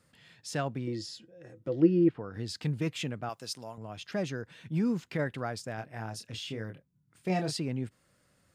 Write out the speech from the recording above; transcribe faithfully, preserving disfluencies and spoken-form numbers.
Selby's belief or his conviction about this long lost treasure, you've characterized that as a shared fantasy, and you've